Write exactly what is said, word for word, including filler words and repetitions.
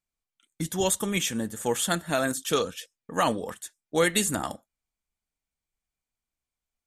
It was commissioned for Saint Helen's Church, Ranworth, where it is now.